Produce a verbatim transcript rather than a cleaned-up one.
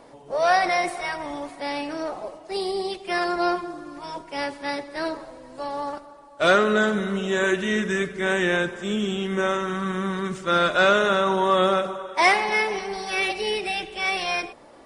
وَلَسَوْفَ يُعْطِيكَ رَبُّكَ فَتَرْضَىٰ أَلَمْ يَجِدْكَ يَتِيمًا فَآوَىٰ